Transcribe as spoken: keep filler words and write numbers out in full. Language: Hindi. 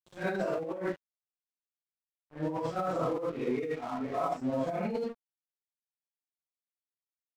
इमोशनल सपोर्ट के लिए हमारे पास मोशन